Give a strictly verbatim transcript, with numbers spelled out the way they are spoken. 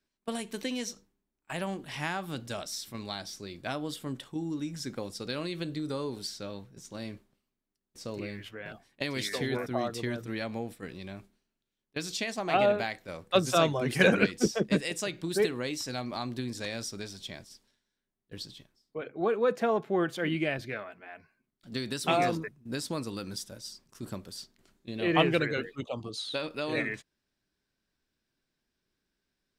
But like the thing is, I don't have a dust from last league. That was from two leagues ago, so they don't even do those. So it's lame. It's so lame. Tears, Anyways, tier three, tier three. I'm over it. You know, there's a chance I might uh, get it back though. It's like, like boosted it. rates. It, it's like boosted rates, and I'm I'm doing Zaya, so there's a chance. There's a chance. What what what teleports are you guys going, man? Dude, this one's um, a, this one's a litmus test. Clue Compass. You know, I'm gonna really. go Clue Compass. That, that one,